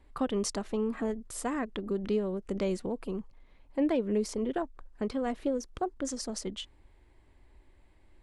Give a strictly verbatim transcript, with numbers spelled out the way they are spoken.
Cotton stuffing had sagged a good deal with the day's walking, and they've loosened it up until I feel as plump as a sausage.